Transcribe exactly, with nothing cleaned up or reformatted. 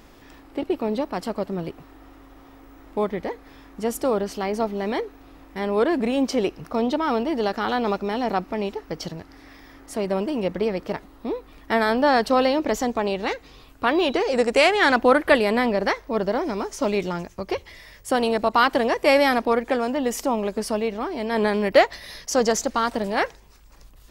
திருப்பி கொஞ்சம் பச்சை கொத்தமல்லி போட்டுட்டு ஜஸ்ட் ஒரு ஸ்லைஸ் ஆஃப் லெமன் அண்ட் ஒரு க்ரீன் சில்லி கொஞ்சமாக வந்து இதில் காளான் நமக்கு மேலே ரப் பண்ணிவிட்டு வச்சுருங்க. ஸோ இதை வந்து இங்கே எப்படியே வைக்கிறேன். அண்ட் அந்த சோலையும் ப்ரெசென்ட் பண்ணிடுறேன். பண்ணிவிட்டு இதுக்கு தேவையான பொருட்கள் என்னங்கிறத ஒரு தடவை நம்ம சொல்லிடலாங்க. ஓகே, ஸோ நீங்கள் இப்போ பார்த்துருங்க. தேவையான பொருட்கள் வந்து லிஸ்ட்டு உங்களுக்கு சொல்லிடுறோம் என்னென்னன்னுட்டு. ஸோ ஜஸ்ட்டு பார்த்துருங்க.